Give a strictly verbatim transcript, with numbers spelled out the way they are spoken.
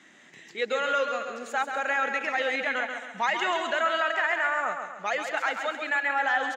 ये दोनों लोग साफ कर रहे हैं और देखिए भाई ईटा भाई जो उधर वाला लड़का है ना भाई उसका आईफोन किनाने वाला है।